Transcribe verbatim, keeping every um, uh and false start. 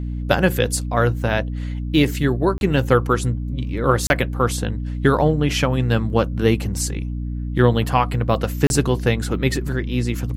benefits are that if you're working in a third person or a second person, you're only showing them what they can see. You're only talking about the physical thing, so it makes it very easy for the